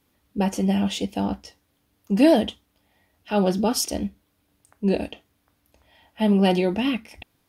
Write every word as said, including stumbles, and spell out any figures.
Better now, she thought. Good! How was Boston? Good. I'm glad you're back.